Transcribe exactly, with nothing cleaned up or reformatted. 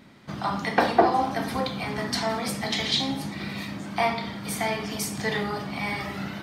um, the people, the food, and the tourist attractions. And besides this to do and